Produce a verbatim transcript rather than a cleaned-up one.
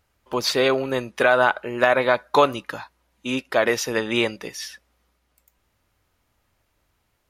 Posee una entrada larga cónica y carece de dientes.